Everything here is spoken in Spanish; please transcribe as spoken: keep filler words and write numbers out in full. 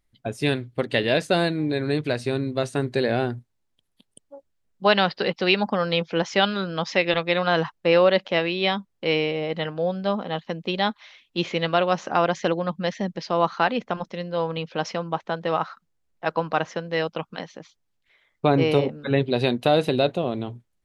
Inflación, porque allá están en una inflación bastante elevada. Bueno, estu- estuvimos con una inflación, no sé, creo que era una de las peores que había eh, en el mundo, en Argentina, y sin embargo hace- ahora hace algunos meses empezó a bajar y estamos teniendo una inflación bastante baja a comparación de otros meses. ¿Cuánto fue Em, la inflación? ¿Sabes el dato o no?